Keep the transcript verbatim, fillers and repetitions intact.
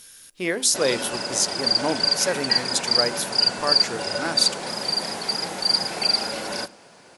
Here, slaves were busy in a moment, setting things to rights for the departure of the master.